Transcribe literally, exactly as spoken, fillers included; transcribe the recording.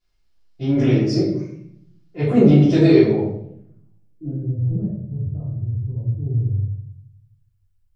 inglesi, e quindi mi chiedevo, eh, com'è spostare questo autore